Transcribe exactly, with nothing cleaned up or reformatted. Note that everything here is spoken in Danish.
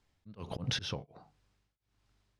mindre grund til sorg.